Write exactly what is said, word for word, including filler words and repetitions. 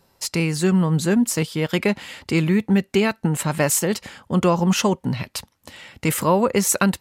Die siebenundsiebzigjährige, die Lüd mit Derten verwesselt und darum schoten het. Die Frau ist an